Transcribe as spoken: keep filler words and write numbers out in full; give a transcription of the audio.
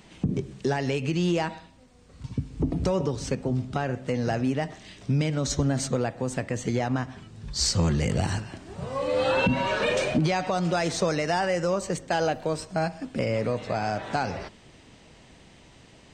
la alegría, todo se comparte en la vida, menos una sola cosa que se llama soledad. Ya cuando hay soledad de dos está la cosa, pero fatal.